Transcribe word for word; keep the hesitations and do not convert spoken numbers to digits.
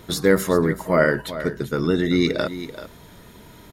It was therefore required to put the validity of